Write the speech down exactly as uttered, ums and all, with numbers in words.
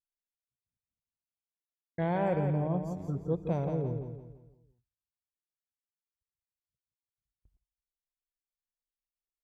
Cara, nossa, total.